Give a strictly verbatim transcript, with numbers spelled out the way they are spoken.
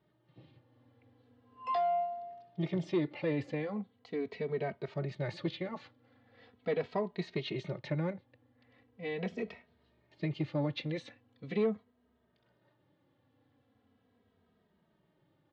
You can see a play sound to tell me that the phone is not switching off. By default, this feature is not turned on. And that's it. Thank you for watching this video.